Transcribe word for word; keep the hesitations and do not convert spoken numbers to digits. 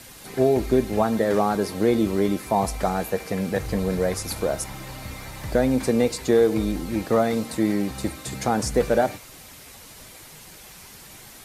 All good one-day riders, really, really fast guys that can that can win races for us. Going into next year, we, we're growing to, to, to try and step it up.